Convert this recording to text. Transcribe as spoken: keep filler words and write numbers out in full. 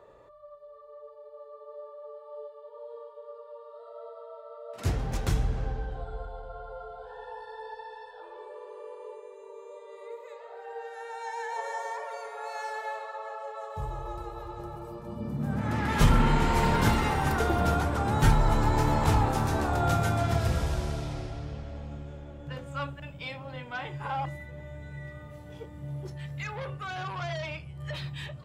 It will go away.